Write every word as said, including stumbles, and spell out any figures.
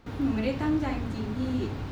หนูไม่ได้ตั้งใจจริงๆที่